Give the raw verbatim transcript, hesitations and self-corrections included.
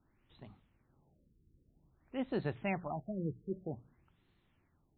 This is a sample. I found this picture